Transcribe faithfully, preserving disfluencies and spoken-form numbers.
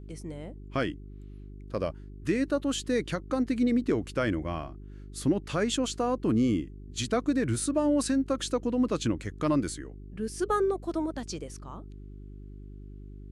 ですね。はい。ただデータとして客観的に見ておきたいのが、その対処した後に自宅で留守番を選択した子どもたちの結果なんですよ。留守番の子どもたちですか？